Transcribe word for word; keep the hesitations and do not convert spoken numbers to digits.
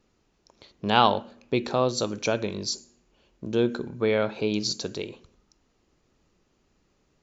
Now, because of dragons, look where he is today.